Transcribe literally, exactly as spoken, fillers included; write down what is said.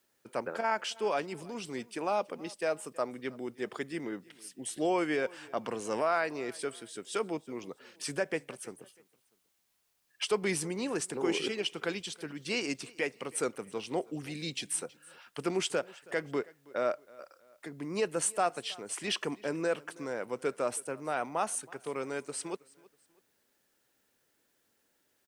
Там Да. как, что, они в нужные тела поместятся, там, где будут необходимые с- условия, образование, все, все, все, все будет нужно. Всегда пять процентов. Чтобы изменилось, такое Ну, это ощущение, что количество людей, этих пять процентов, должно увеличиться. Потому что, как бы, э, как бы недостаточно, слишком энергная вот эта остальная масса, которая на это смотрит.